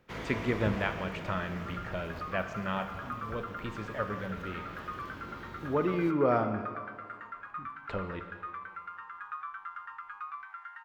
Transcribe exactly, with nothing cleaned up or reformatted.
to give them that much time, because that's not what the piece is ever going to be. What do you um, totally